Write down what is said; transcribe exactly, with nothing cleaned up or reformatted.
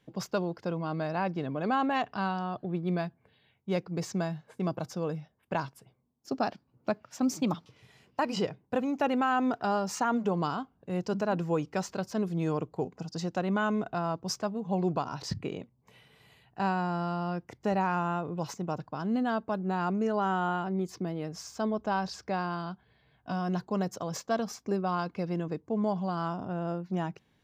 postavu, kterou máme rádi nebo nemáme a uvidíme, jak bychom s nima pracovali v práci. Super, tak jsem s nima. Takže první tady mám uh, Sám doma, je to teda dvojka, Ztracen v New Yorku, protože tady mám uh, postavu holubářky, uh, která vlastně byla taková nenápadná, milá, nicméně samotářská, uh, nakonec ale starostlivá, Kevinovi pomohla uh, v nějaké